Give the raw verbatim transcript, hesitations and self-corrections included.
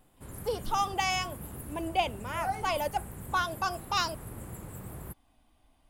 สีทองแดงมันเด่นมากใส่แล้วจะปังปังปัง